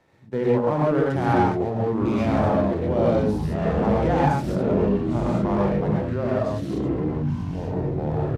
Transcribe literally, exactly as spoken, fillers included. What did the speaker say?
they were under attack over, you know, it was, uh, gas, so, uh, my, my, my,